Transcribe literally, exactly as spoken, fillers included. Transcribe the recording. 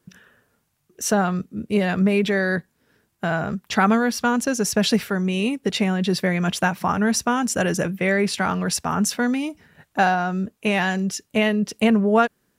some, you know, major um, trauma responses, especially for me. The challenge is very much that fawn response. That is a very strong response for me. Um, and, and, and what